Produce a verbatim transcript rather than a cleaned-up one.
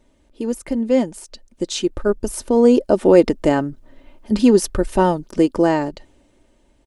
He was convinced that she purposefully avoided them, and he was profoundly glad.